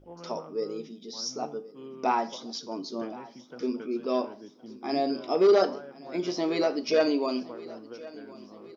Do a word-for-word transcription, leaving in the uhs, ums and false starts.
top really if you just slap a badge and sponsor on it. Pretty much we got. And um, I really like, interesting. I really like the Germany one.